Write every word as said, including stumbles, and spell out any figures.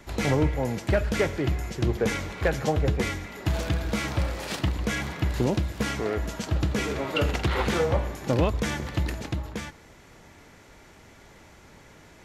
On va vous prendre quatre cafés, s'il vous plaît. quatre grands cafés. C'est bon? Ouais. Ça va?